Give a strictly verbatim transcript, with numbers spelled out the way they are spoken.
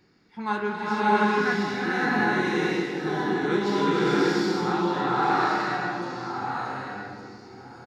평화를 주시는 하나님의 또 열심을